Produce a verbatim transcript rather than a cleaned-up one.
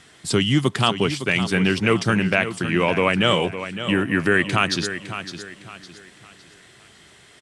So you've accomplished so you've things, accomplished and there's no turning back no for you, although I know, although I know you're, you're very you're conscious. Very conscious.